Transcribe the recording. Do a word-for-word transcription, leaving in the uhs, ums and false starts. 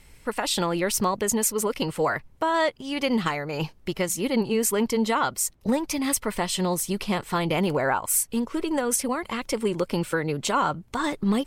Professional your small business was looking for. But you didn't hire me because you didn't use LinkedIn Jobs. LinkedIn has professionals you can't find anywhere else, including those who aren't actively looking for a new job, but might